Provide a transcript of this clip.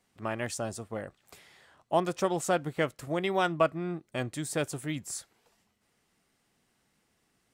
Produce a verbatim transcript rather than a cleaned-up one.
minor signs of wear. On the treble side, we have twenty-one buttons and two sets of reeds.